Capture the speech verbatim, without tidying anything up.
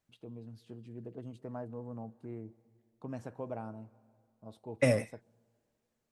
A gente ter o mesmo estilo de vida que a gente tem mais novo, não, porque começa a cobrar, né? Nosso corpo É, começa a